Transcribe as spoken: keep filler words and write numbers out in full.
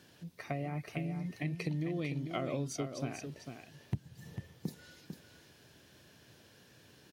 Kayaking, Kayaking and canoeing, and canoeing are also are planned. Also planned.